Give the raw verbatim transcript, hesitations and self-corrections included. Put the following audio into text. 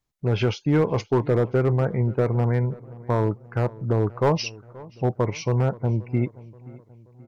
La gestió es portarà a terme internament pel cap del cos o persona amb qui